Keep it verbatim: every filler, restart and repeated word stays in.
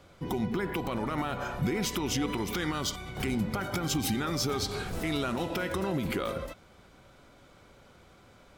Completo panorama de estos y otros temas que impactan sus finanzas en La Nota Económica.